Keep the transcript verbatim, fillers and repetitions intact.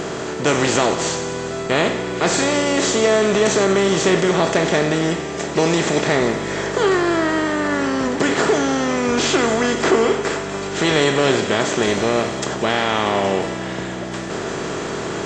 the results. Okay? I see C N, D S M A, you say build half tank candy, no need full tank. Hmm, because should we cook? Free labor is best labor. Wow.